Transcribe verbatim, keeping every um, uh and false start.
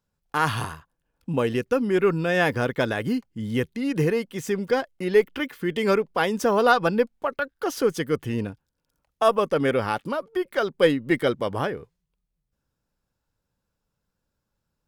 आहा! मैले त मेरो नयाँ घरका लागि यति धेरै किसिमका इलेक्ट्रिक फिटिङहरू पाइन्छ होला भन्ने पटक्क सोचेको थिइनँ। अब त मेरो हातमा विकल्पै विकल्प भयो।